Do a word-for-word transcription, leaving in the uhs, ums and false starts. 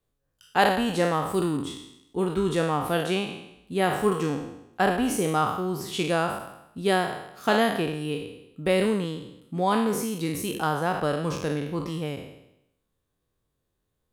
عربی جمع فروج اردو جمع فرجیں یا فرجوں عربی سے ماخوذ شگاف یا خلا کے لیے بیرونی مؤنثی جنسی اعضاء پر مشتمل ہوتی ہے۔